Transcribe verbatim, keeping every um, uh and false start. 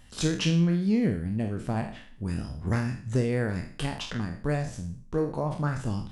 Searching my ear and never find. Well, right there I catched my breath and broke off my thought.